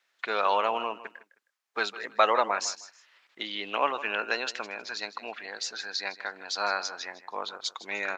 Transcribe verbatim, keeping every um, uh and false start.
que ahora uno pues valora más. Y no, los finales de años también se hacían como fiestas, se hacían carne asadas, se hacían cosas, comida.